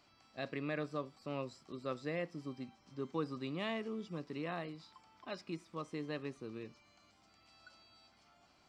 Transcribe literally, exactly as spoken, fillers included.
A primeira são os, os objetos, o, depois o dinheiro, os materiais. Acho que isso vocês devem saber.